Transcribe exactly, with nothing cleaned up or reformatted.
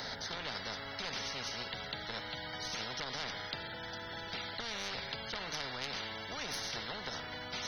车辆的电子信息的使用状态。对于状态为未使用的